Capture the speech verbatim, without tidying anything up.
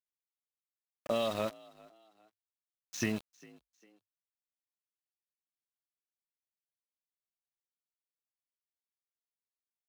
Aham. Uhum. Sim, sim, sim.